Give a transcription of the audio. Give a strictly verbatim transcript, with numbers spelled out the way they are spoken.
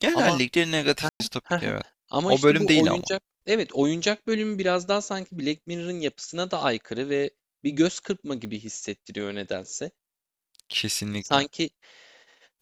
Ama Genellikle negatif tabii ki, evet. ama O işte bölüm bu değil ama. oyuncak, evet, oyuncak bölümü biraz daha sanki Black Mirror'ın yapısına da aykırı ve bir göz kırpma gibi hissettiriyor nedense. Kesinlikle. Sanki